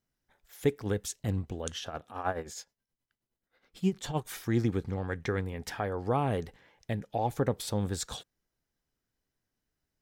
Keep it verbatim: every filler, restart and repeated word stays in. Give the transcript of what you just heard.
thick lips and bloodshot eyes. He had talked freely with Norma during the entire ride and offered up some of his clothes.